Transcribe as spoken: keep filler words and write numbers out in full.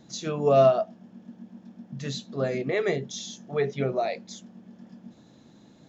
to uh, display an image with your light.